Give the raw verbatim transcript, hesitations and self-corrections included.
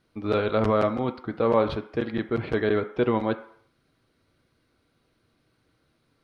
Ei lähe vaja muud kui tavaliselt telgi põhja käivat tervamatti.